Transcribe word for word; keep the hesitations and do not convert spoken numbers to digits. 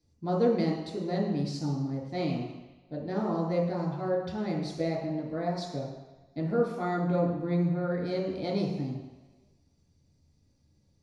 Mother meant to lend me some, I think, but now they've got hard times back in Nebraska, and her farm don't bring her in anything.